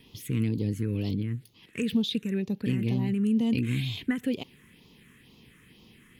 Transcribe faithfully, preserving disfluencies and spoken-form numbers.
beszélni, hogy az jó legyen. És most sikerült akkor igen, eltalálni mindent. Igen. Mert hogy